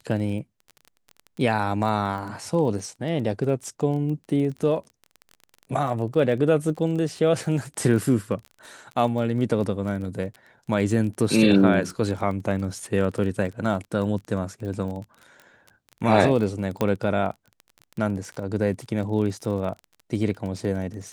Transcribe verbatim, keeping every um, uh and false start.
かに。いやーまあ、そうですね。略奪婚っていうと、まあ僕は略奪婚で幸せになってる夫婦はあんまり見たことがないので、まあ依然としうて、はい、ん。少し反対の姿勢は取りたいかなとは思ってますけれども、まあはい。そうですね。これから何ですか、具体的な法律等ができるかもしれないです